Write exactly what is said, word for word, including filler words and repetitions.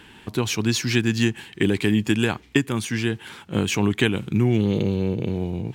sur des sujets dédiés, et la qualité de l'air est un sujet euh, sur lequel nous, on, on,